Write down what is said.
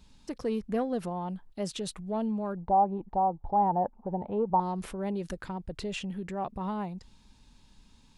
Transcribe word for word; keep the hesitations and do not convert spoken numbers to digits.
Basically, they'll live on as just one more dog-eat-dog planet with an A-bomb for any of the competition who drop behind.